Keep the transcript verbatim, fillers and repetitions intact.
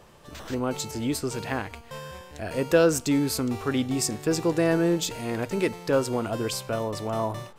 Pretty much, it's a useless attack. Uh, it does do some pretty decent physical damage, and I think it does one other spell as well.